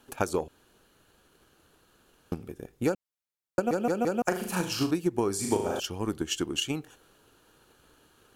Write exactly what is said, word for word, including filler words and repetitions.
تظاهر بده. یا اگه تجربه بازی با بچه ها رو داشته باشین